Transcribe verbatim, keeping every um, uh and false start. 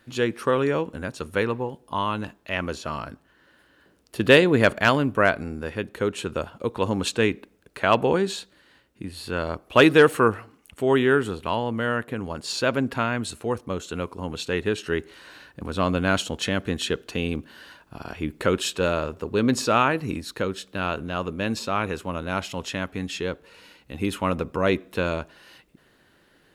J. Trollio, and that's available on Amazon. Today we have Alan Bratton, the head coach of the Oklahoma State Cowboys. He's uh, played there for four years as an All-American, won seven times, the fourth most in Oklahoma State history, and was on the national championship team. Uh, he coached uh, the women's side. He's coached uh, now the men's side, has won a national championship, and he's one of the bright uh,